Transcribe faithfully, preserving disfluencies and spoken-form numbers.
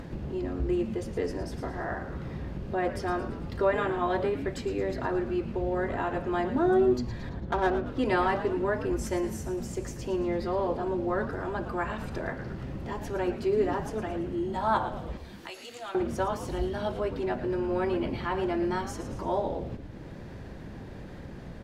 you know, leave this business for her. But um, going on holiday for two years, I would be bored out of my mind. Um, you know, I've been working since I'm sixteen years old. I'm a worker, I'm a grafter. That's what I do, that's what I love. I, even though I'm exhausted, I love waking up in the morning and having a massive goal.